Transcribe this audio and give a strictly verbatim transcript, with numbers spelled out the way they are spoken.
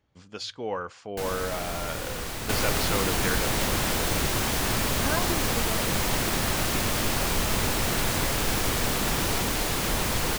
the score for uh, this episode of Daredevil.